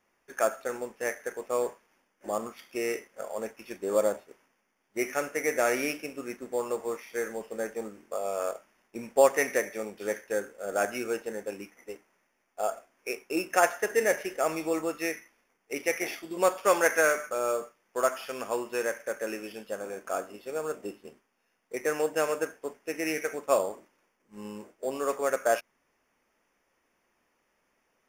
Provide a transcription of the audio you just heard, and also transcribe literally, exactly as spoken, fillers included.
কাজটার মধ্যে একটা কোথাও মানুষকে অনেক কিছু দেওয়ার আছে, যেখান থেকে দাঁড়িয়েই কিন্তু ঋতুপর্ণ ঘোষের মতন একজন ইম্পর্টেন্ট একজন ডিরেক্টর রাজি হয়েছেন এটা লিখতে। এই কাজটাতে না ঠিক আমি বলবো যে এইটাকে শুধুমাত্র আমরা একটা প্রোডাকশন হাউসের একটা টেলিভিশন চ্যানেলের কাজ হিসেবে আমরা দেখি, এটার মধ্যে আমাদের প্রত্যেকেরই এটা কোথাও অন্যরকম একটা প্যাশন